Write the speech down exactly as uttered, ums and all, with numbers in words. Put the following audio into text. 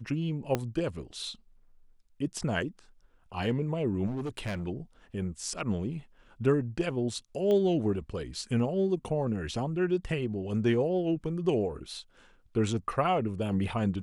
dream of devils. It's night, I am in my room with a candle, and suddenly there are devils all over the place, in all the corners, under the table, and they all open the doors. There's a crowd of them behind the